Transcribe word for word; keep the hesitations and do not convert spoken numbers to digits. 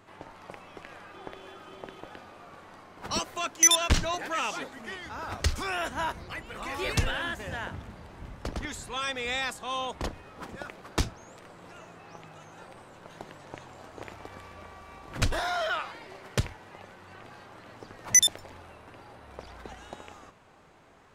I'll fuck you up, no problem. Oh. You slimy asshole.